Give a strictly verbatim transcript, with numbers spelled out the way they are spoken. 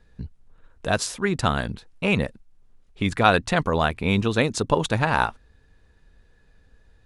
That's three times, ain't it? He's got a temper like angels ain't supposed to have.